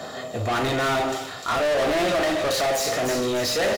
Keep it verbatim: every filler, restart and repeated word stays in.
বানেনা আরো অনেক অনেক প্রসাদ সেখানে নিয়ে এসে